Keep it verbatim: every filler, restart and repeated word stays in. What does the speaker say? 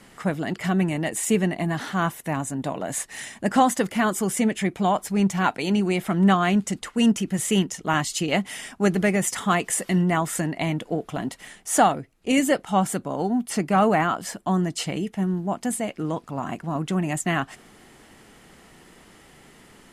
equivalent coming in at seven thousand five hundred dollars. The cost of council cemetery plots went up anywhere from nine to twenty percent last year, with the biggest hikes in Nelson and Auckland. So, is it possible to go out on the cheap, and what does that look like? Well, joining us now